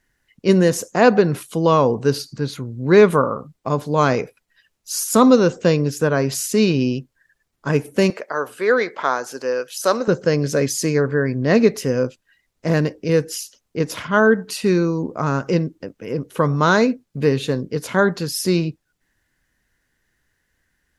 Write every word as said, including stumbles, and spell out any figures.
in this ebb and flow, this, this river of life, some of the things that I see, I think are very positive. Some of the things I see are very negative, and it's it's hard to, uh, in, in from my vision, it's hard to see